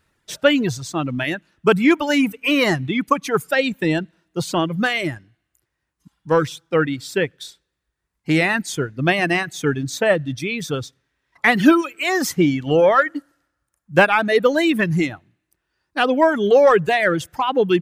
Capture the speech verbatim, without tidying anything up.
thing as the Son of Man, but do you believe in, do you put your faith in the Son of Man? Verse thirty-six, he answered, the man answered and said to Jesus, and who is he, Lord, that I may believe in him? Now the word Lord there is probably